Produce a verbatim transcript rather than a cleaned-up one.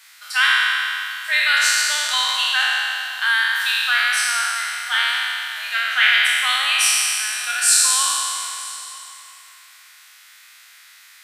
time. Pretty much one goalkeeper, and a few players who are going to be playing. You're going to play heads and volleys, and you've got to score.